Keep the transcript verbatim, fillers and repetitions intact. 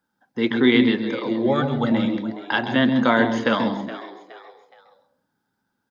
They created the award-winning avant-garde film